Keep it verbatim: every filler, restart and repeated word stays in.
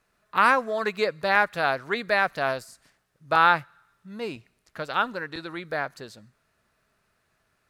I want to get baptized, rebaptized by me, because I'm going to do the rebaptism.